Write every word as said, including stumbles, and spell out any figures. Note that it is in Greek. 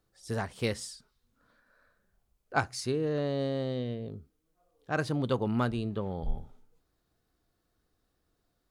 στις αρχές. Εντάξει, ε, άρεσε μου το κομμάτι το...